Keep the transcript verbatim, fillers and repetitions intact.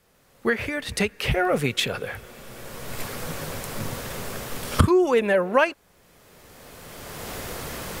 We're here to take care of each other. Who in their right